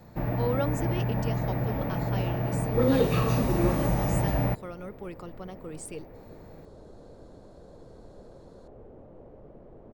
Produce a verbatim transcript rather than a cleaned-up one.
ঔৰংজেবে এতিয়া সকলো আশা এৰি দিছিল আৰু সম্পূৰ্ণভাৱে পশ্চাদপসৰণৰ পৰিকল্পনা কৰিছিল।